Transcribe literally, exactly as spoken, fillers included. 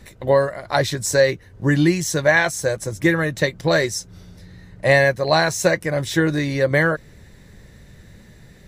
or I should say release of assets that's getting ready to take place. And at the last second, I'm sure the American